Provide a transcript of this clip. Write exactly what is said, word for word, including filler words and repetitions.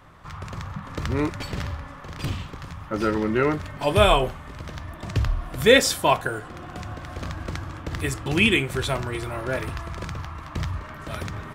How's everyone doing? Although, this fucker is bleeding for some reason already.